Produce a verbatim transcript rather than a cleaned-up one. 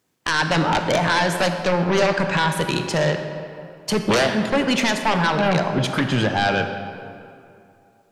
add them up. It has like the real capacity to to yeah. completely transform how we feel. Which creatures of habit